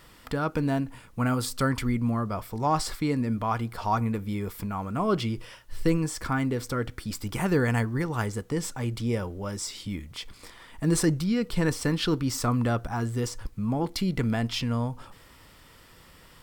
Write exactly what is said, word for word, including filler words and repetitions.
up. And then when I was starting to read more about philosophy and the embodied cognitive view of phenomenology, things kind of started to piece together, and I realized that this idea was huge. And this idea can essentially be summed up as this multi-dimensional